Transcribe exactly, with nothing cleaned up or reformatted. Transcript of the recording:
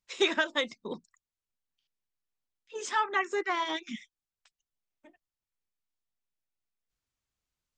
พี่ก็เลยดูพี่ชอบนักแสดง